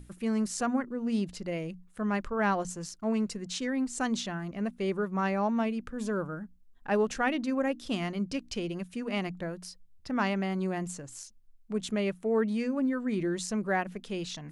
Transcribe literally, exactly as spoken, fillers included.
for feeling somewhat relieved today from my paralysis owing to the cheering sunshine and the favor of my almighty preserver, I will try to do what I can in dictating a few anecdotes to my amanuensis, which may afford you and your readers some gratification.